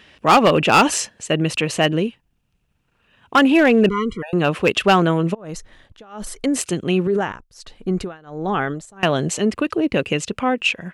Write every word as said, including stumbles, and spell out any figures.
"Bravo, Joss," said Mister Sedley. On hearing the bantering of which well-known voice, Joss instantly relapsed into an alarmed silence and quickly took his departure.